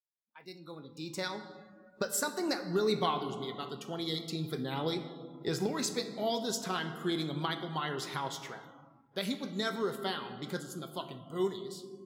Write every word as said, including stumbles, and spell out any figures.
I didn't go into detail, but something that really bothers me about the twenty eighteen finale is Laurie spent all this time creating a Michael Myers house trap that he would never have found because it's in the fucking boonies.